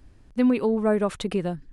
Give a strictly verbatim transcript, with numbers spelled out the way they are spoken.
Then we all rode off together.